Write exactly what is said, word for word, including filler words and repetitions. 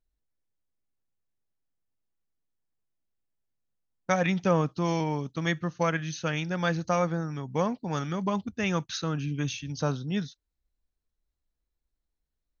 Cara, então, eu tô, tô meio por fora disso ainda, mas eu tava vendo no meu banco, mano. Meu banco tem a opção de investir nos Estados Unidos.